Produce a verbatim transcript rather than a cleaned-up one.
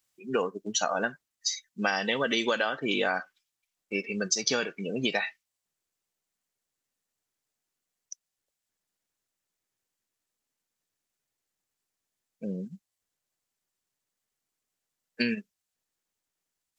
chuyển đội thì cũng sợ lắm. Mà nếu mà đi qua đó thì thì thì mình sẽ chơi được những gì ta? Ừ. Ừ.